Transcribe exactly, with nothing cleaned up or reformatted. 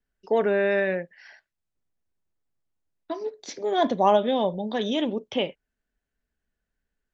이거를 한국 친구들한테 말하면 뭔가 이해를 못 해.